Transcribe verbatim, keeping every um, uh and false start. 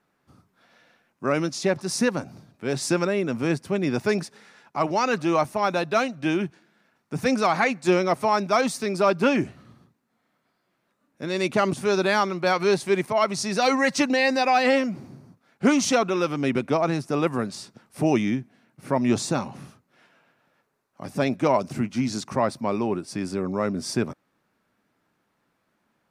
Romans chapter seven, verse seventeen and verse twenty. The things I want to do, I find I don't do. The things I hate doing, I find those things I do. And then he comes further down in about verse thirty-five. He says, "O wretched man that I am, who shall deliver me? But God has deliverance for you from yourself. I thank God through Jesus Christ my Lord," it says there in Romans seven.